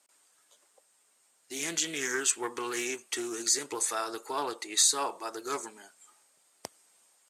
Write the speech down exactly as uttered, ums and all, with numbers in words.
The engineers were believed to exemplify the qualities sought by the government.